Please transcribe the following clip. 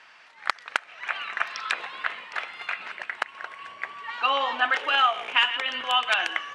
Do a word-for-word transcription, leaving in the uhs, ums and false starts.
Goal number twelve, Catherine Walrun.